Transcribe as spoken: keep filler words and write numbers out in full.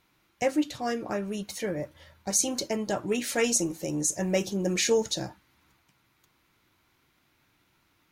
Every time I read through it, I seem to end up rephrasing things and making them shorter.